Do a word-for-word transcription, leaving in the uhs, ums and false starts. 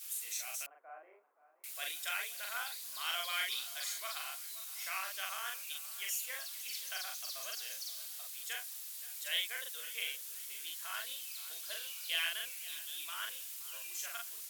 शासनकाले परिचायितः मारवाड़ी अश्वः शाहजहान इत्यस्य इष्टः अभवत्, अपि च जयगढ़ दुर्गे विविधानि मुघल क्यानन इतीमानि बहुशः